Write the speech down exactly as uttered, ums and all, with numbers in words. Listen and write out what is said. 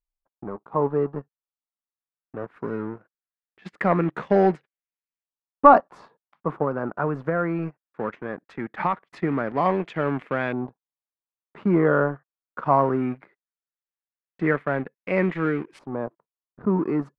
No COVID, no flu, just common cold. But before then, I was very fortunate to talk to my long-term friend, peer, colleague, dear friend, Andrew Smith, who is